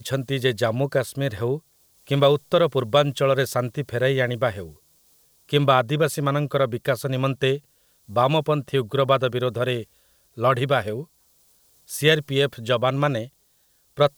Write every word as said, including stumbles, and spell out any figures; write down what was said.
ଛନ୍ତି ଯେ ଜାମ୍ମୁ କାଶ୍ମୀର ହେଉ କିମ୍ବା ଉତ୍ତର ପୂର୍ବାଞ୍ଚଳରେ ଶାନ୍ତି ଫେରାଇ ଆଣିବା ହେଉ, କିମ୍ବା ଆଦିବାସୀମାନଙ୍କର ବିକାଶ ନିମନ୍ତେ ବାମପନ୍ଥୀ ଉଗ୍ରବାଦ ବିରୋଧରେ ଲଢ଼ିବା ହେଉ, ସି ଆର୍ ପି ଏଫ୍ ଯବାନମାନେ